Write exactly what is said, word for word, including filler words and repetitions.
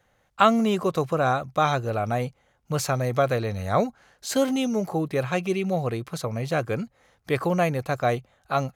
आंनि गथ'फोरा बाहागो लानाय मोसानाय बादायलायनायाव सोरनि मुंखौ देरहागिरि महरै फोसावनाय जागोन बेखौ नायनो थाखाय आं